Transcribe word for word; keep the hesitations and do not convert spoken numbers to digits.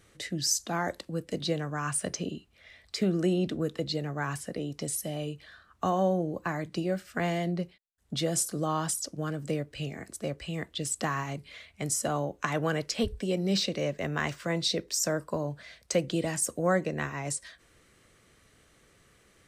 to start with the generosity, to lead with the generosity, to say, oh, our dear friend just lost one of their parents. Their parent just died. And so I want to take the initiative in my friendship circle to get us organized.